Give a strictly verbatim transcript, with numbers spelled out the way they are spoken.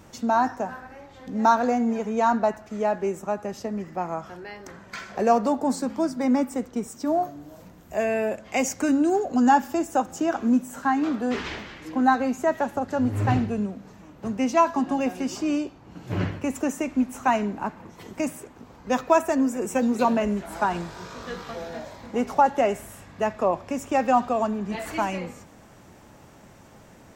Shmat, Marlène Myriam Batpia Bezrat Hashem Itbarach. Alors donc on se pose Bémet cette question, euh, est-ce que nous on a fait sortir Mitzrayim de, est-ce qu'on a réussi à faire sortir Mitzrayim de nous? Donc déjà quand on réfléchit, qu'est-ce que c'est que Mitzrayim? Vers quoi ça nous, ça nous emmène Mitzrayim? L'étroitesse, d'accord. Qu'est-ce qu'il y avait encore en Mitzrayim?